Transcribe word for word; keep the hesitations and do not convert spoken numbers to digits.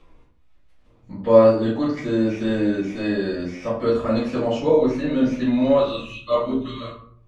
Bah, écoute, c'est, c'est, c'est, ça peut être un excellent choix aussi, même si moi, je, je t'avoue que